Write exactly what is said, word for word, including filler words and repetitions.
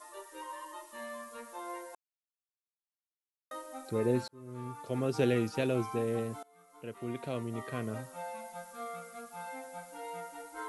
Tú eres un... ¿Cómo se le dice a los de República Dominicana?